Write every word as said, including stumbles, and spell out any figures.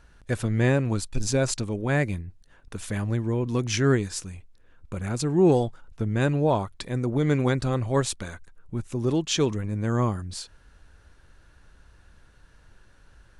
If a man was possessed of a wagon, the family rode luxuriously, but as a rule the men walked and the women went on horseback with the little children in their arms.